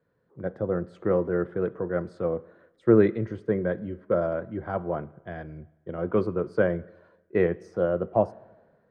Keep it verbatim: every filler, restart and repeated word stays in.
NetTeller and Skrill, their affiliate programs. So it's really interesting that you've uh, you have one, and you know it goes without saying, it's uh, the possibility